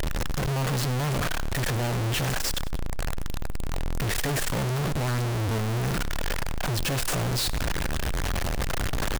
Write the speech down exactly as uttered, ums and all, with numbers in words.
but mortals never think of that in jest. Be faithful, not lying in being, as Jeff does.